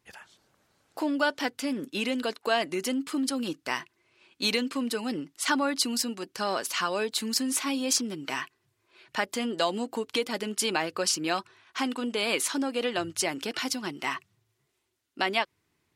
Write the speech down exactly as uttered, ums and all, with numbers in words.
콩과 팥은 이른 것과 늦은 품종이 있다. 이른 품종은 삼월 중순부터 사월 중순 사이에 심는다. 밭은 너무 곱게 다듬지 말 것이며 한 군데에 서너 개를 넘지 않게 파종한다. 만약